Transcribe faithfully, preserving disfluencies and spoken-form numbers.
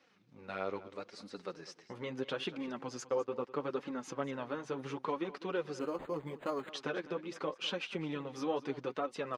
na rok dwa tysiące dwudziesty. W międzyczasie gmina pozyskała dodatkowe dofinansowanie na węzeł w Żukowie, które wzrosło z niecałych czterech do blisko sześciu milionów złotych. Dotacja na